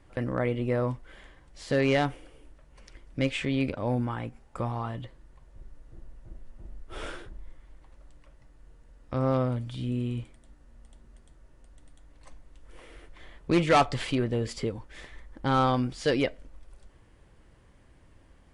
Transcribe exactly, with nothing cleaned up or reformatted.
and ready to go. So yeah, make sure you, oh my god. Oh gee. We dropped a few of those too. Um, so yep.